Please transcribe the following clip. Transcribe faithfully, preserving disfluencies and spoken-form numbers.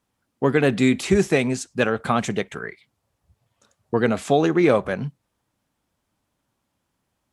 we're going to do two things that are contradictory. We're going to fully reopen,